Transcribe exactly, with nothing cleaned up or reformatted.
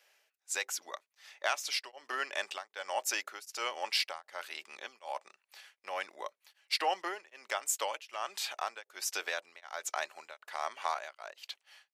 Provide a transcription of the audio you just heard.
sechs Uhr. Erste Sturmböen entlang der Nordseeküste und starker Regen im Norden. neun Uhr. Sturmböen in ganz Deutschland. An der Küste werden mehr als hundert Kilometer pro Stunde erreicht.